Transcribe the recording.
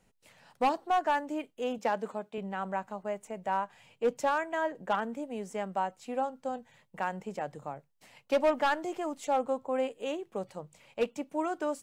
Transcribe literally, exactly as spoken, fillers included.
মহাত্মা গান্ধীর এই জাদুঘরটির নাম রাখা হয়েছে দ্য এটার্নাল গান্ধী মিউজিয়াম বা চিরন্তন গান্ধী জাদুঘর। কেবল গান্ধীকে উৎসর্গ করে এই প্রথম একটি পুরো